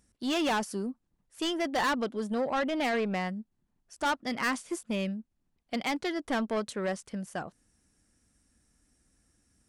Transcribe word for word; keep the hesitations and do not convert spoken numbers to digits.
Ieyasu, seeing that the abbot was no ordinary man, stopped and asked his name, and entered the temple to rest himself.